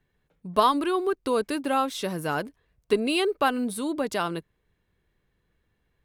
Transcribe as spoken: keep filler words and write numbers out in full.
بامبریومٗت طوطہ درٛاو شہزاد تہٕ نِین پنُن زُو بچاونہٕ۔